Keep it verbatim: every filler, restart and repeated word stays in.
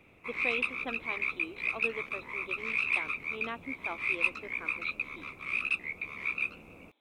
The phrase is sometimes used, although the person giving the stump may not himself be able to accomplish the feat.